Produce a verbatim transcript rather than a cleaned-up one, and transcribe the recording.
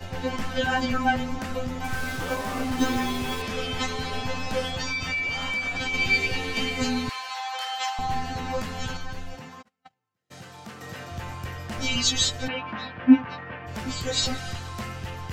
Jesus spreekt met de vissen.